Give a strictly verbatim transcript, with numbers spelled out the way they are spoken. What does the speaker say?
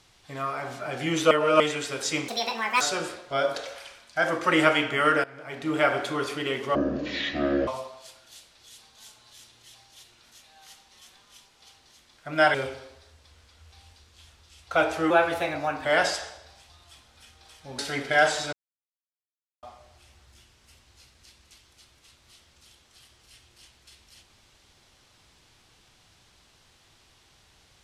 You know, I've, I've used other razors that seem to be a bit more aggressive, but I have a pretty heavy beard and I do have a two or three day grow. I'm not going to cut through everything in one pass. Well, three passes.